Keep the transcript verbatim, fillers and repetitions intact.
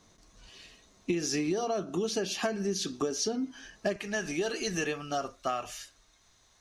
Izeyyeṛ aggus acḥal d iseggasen akken ad yerr idrimen ar ṭṭerf.